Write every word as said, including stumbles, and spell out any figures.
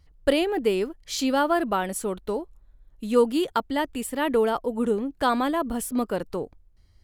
प्रेमदेव शिवावर बाण सोडतो, योगी आपला तिसरा डोळा उघडून कामाला भस्म करतो.